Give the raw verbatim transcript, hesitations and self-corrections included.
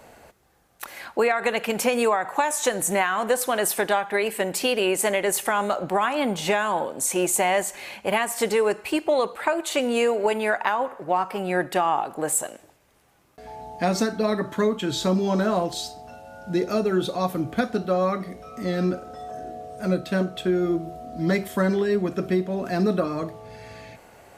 We are going to continue our questions now. This one is for Doctor Ephantides, and it is from Brian Jones. He says it has to do with people approaching you when you're out walking your dog. Listen. As that dog approaches someone else, the others often pet the dog in an attempt to make friendly with the people and the dog.